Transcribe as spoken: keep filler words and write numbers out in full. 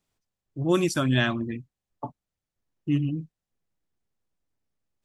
वो नहीं समझ में आया मुझे। हम्म।